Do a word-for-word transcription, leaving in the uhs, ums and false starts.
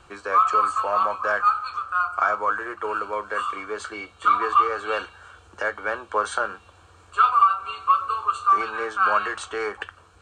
is the actual form of that. I have already told about that previously, previous day as well, that when person in his bonded state